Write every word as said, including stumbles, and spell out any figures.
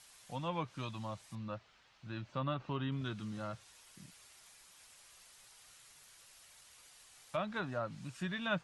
Ona bakıyordum aslında. Sana sorayım dedim ya. Kanka ya freelance